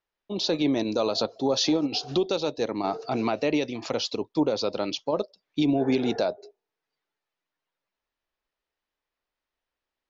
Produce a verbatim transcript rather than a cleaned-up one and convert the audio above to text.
Un seguiment de les actuacions dutes a terme en matèria d'infraestructures de transport i mobilitat.